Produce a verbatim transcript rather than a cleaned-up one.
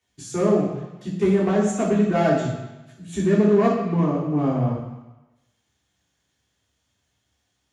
que tenha mais estabilidade. O cinema não é uma, uma